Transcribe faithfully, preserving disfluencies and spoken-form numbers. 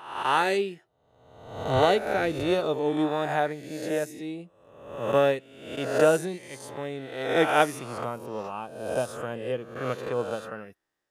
I like the idea of Obi-Wan having P T S D, but it doesn't explain. Obviously, he's gone through a lot. His best friend, he had to pretty much kill his best friend.